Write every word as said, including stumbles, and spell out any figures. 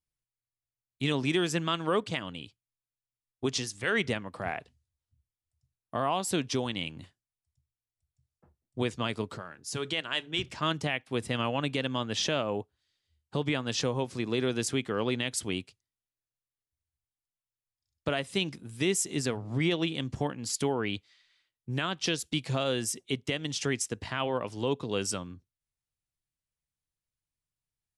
You know, leaders in Monroe County, which is very Democrat, are also joining with Michael Kearns. So again, I've made contact with him. I want to get him on the show. He'll be on the show hopefully later this week or early next week. But I think this is a really important story, not just because it demonstrates the power of localism,